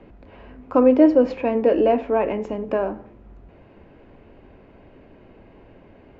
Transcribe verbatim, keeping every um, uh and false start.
commuters were stranded left right and centre